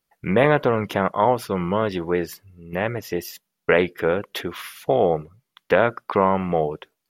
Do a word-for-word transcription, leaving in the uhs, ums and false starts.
Megatron can also merge with Nemesis Breaker to form Darkground Mode.